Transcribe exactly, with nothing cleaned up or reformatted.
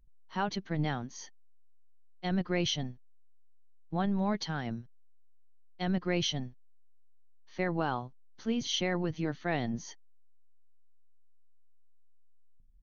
How to pronounce. Emigration. One more time. Emigration. Farewell, please share with your friends.